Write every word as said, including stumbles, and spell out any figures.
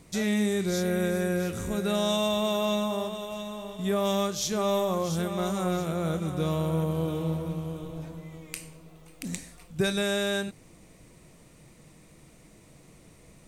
شیر خدا یا شاه مردان دل